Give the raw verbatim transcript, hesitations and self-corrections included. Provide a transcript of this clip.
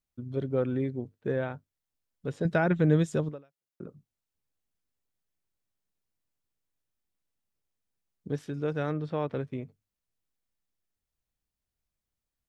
البرجر ليج وبتاع. بس انت عارف ان ميسي افضل لاعب في العالم. ميسي دلوقتي عنده سبعة وثلاثين.